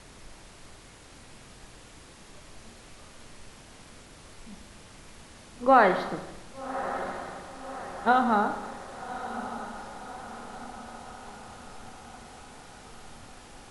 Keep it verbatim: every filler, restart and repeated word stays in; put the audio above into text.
Gosto. Aham.